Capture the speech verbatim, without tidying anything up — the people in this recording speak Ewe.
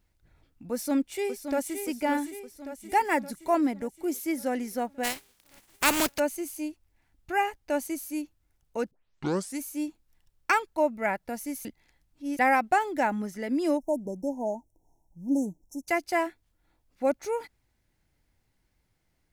Bosomtsui tɔsisi gã, Ghana dukɔme ɖokuisi zɔlizɔƒe, Amo tɔsisi, Pra tɔsisi, Otu tɔsisi, Ankobra tɔsisi, Darabanga Moslemiwo ƒe gbedoxɔ, Vli Tsitsatsa, Ʋɔtru